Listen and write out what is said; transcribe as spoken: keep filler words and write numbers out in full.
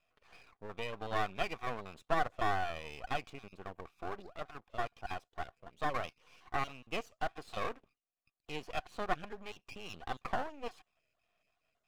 We're available on Megaphone, Spotify, iTunes, and over forty other podcast platforms. All right, um, this episode is episode one hundred eighteen. I'm calling this